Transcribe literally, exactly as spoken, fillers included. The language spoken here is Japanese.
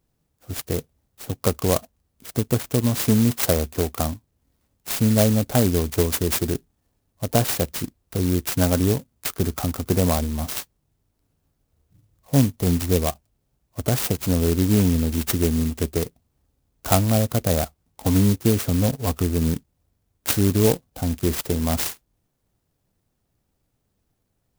そして触覚は人と人の親密さや共感、信頼の態度を醸成する私たちというつながりを作る感覚でもあります。本展示では私たちのウェルビーイングの実現に向けて考え方やコミュニケーションの枠組み、ツールを探求しています。